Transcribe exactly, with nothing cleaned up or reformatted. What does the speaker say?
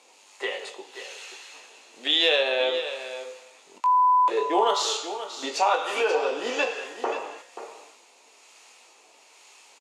Det er det sgu. Det er det sgu. Vi øh... øh... Jonas, Jonas, vi tager et lille, lille, lille